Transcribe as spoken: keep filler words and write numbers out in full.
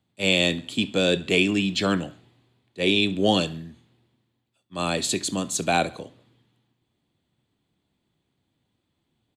and keep a daily journal. Day one, my six-month sabbatical.